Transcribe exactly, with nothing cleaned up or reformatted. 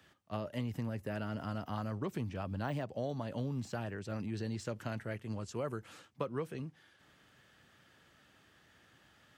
uh, anything like that on on a, on a roofing job. And I have all my own siders. I don't use any subcontracting whatsoever. But roofing,